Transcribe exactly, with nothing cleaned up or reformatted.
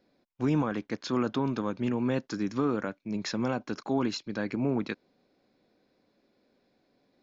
Võimalik, et sulle tunduvad minu meetodid võõrad ning sa mäletad koolist midagi muud ja